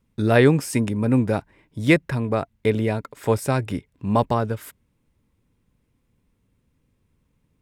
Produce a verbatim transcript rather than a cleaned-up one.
ꯂꯥꯏꯑꯣꯡꯁꯤꯡꯒꯤ ꯃꯅꯨꯡꯗ ꯌꯦꯠ ꯊꯪꯕ ꯏꯂꯤꯌꯥꯛ ꯐꯣꯁꯥꯒꯤ ꯃꯄꯥꯗ